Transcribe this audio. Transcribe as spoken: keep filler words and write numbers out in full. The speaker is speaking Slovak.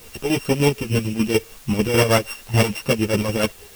ktorý súdny, keď nebude moderovať herecko divadlo hrať